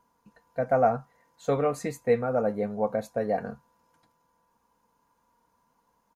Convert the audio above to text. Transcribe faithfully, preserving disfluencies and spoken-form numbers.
català sobre el sistema de la llengua castellana.